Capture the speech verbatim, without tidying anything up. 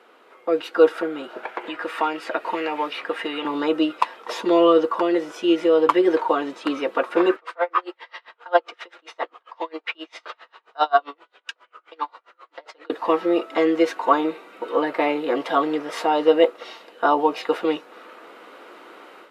works good for me. You can find a coin that works good for you. You know, maybe the smaller the coin is, it's easier, or the bigger the coin is, it's easier. But for me, preferably, I like the fifty cent coin piece. Um, you know, that's a good coin for me. And this coin, like I am telling you, the size of it uh, works good for me.